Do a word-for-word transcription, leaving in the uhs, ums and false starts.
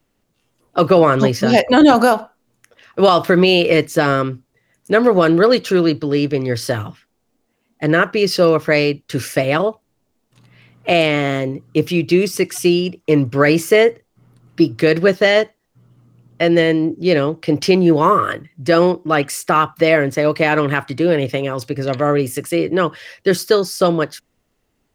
Oh, go on, Lisa. Oh, no, no, go. Well, for me, it's um, number one, really truly believe in yourself and not be so afraid to fail. And if you do succeed, embrace it, be good with it, and then, you know, continue on. Don't like stop there and say, okay, I don't have to do anything else because I've already succeeded. No, there's still so much